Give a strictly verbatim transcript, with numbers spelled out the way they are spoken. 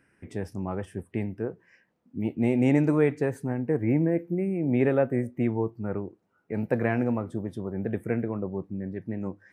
Wait చేస్తున్నాం August fifteenth. నేను ఎందుకు వెయిట్ చేస్తున్నా అంటే రీమేక్ని మీరు ఎలా తీ తీయబోతున్నారు, ఎంత గ్రాండ్గా మాకు చూపించబోతుంది, ఎంత డిఫరెంట్గా ఉండబోతుంది అని చెప్పి నేను